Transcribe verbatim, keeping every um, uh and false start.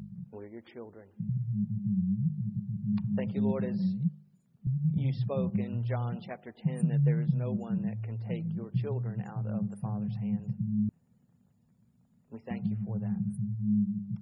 We're your children. Thank you, Lord, as you spoke in John chapter ten that there is no one that can take your children out of the Father's hand. We thank you for that.